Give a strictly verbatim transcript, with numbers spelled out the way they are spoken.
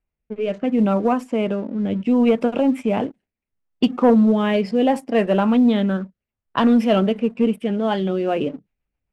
ese día cayó un aguacero, una lluvia torrencial, y como a eso de las tres de la mañana anunciaron de que Cristian Nodal no iba a ir.